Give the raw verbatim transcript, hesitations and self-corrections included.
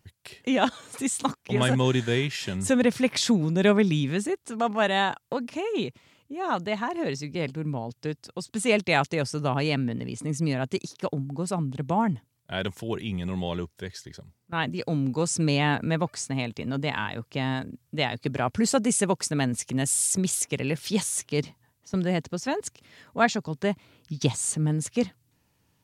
Ja, de snakker jo så, som refleksjoner over livet sitt. Man bare, ok, ja, det her høres jo ikke helt normalt ut. Og spesielt det at de også da har hjemmeundervisning som gjør at de ikke omgås andre barn. Nei, de får ingen normal oppvekst, liksom. Nei, de omgås med, med voksne hele tiden, og det er, jo ikke, det er jo ikke bra. Pluss at disse voksne menneskene smisker eller fjesker, som det heter på svensk, og er såkalte yes-mennesker.